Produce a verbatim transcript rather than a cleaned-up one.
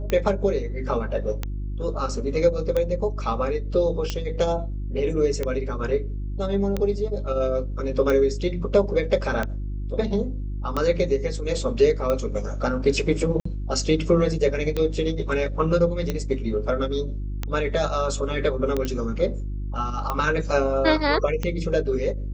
Prefer করে এই খাবারটাকে। তো সেটি থেকে বলতে পারি, দেখো খাবারের তো অবশ্যই একটা ভ্যালু রয়েছে বাড়ির খাবারে। তো আমি মনে করি যে আহ মানে তোমার ওই স্ট্রিট ফুডটাও খুব একটা খারাপ। তবে হ্যাঁ, আমাদেরকে দেখে শুনে সব জায়গায় খাওয়া চলবে না, কারণ কিছু কিছু স্ট্রিট ফুড রয়েছে যেখানে কিন্তু হচ্ছে কি মানে অন্য রকমের জিনিস বিক্রি হয়। কারণ আমি আমার এটা আহ, শোনা একটা ঘটনা বলছি তোমাকে। আহ আমার আহ, হ্যাঁ হ্যাঁ বাড়ি থেকে কিছুটা দূরে